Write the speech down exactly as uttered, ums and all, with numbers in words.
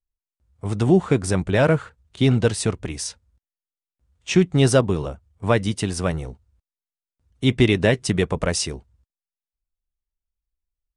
В двух экземплярах киндер-сюрприз. Чуть не забыла, водитель звонил. И передать тебе попросил.